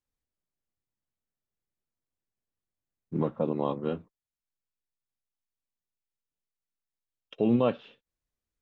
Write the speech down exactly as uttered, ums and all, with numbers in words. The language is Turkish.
Bakalım abi. Tolunay.